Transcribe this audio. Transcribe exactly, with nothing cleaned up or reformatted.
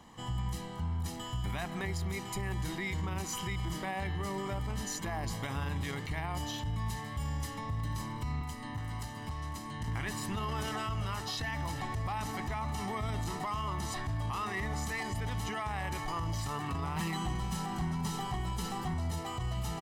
That makes me tend to leave my sleeping bag rolled up and stashed behind your couch. And it's knowing I'm not shackled by forgotten words and bonds on the ink stains that have dried upon some line.